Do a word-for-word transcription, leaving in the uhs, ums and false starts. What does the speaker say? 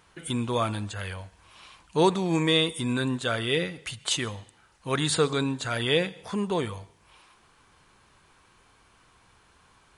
인도하는 자요, 어두움에 있는 자의 빛이요, 어리석은 자의 훈도요.